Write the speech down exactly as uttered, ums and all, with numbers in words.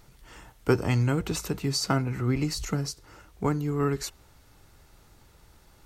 But I noticed that you sounded really stressed when you were explaining.